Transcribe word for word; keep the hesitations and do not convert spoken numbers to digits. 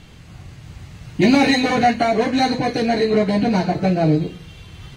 Inner ring road అంట, road లేకపోతే inner ring road అంటే నాకు అర్థం కాలేదు.